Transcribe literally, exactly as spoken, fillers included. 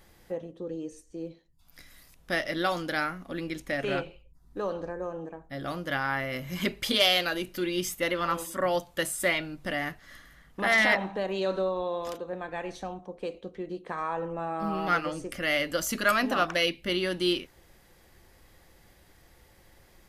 per i turisti. Beh, è Londra o l'Inghilterra? Sì, Londra, Londra. E Londra è, è piena di turisti, arrivano a Mm. frotte sempre. Ma c'è un Eh, periodo dove magari c'è un pochetto più di calma, ma dove non si... credo. Sicuramente, vabbè, No. i periodi